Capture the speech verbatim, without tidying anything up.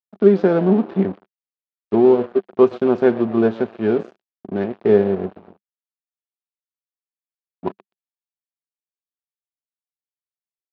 Tudo isso era ao mesmo tempo. Eu tô assistindo a série do The Last of Us, né, que é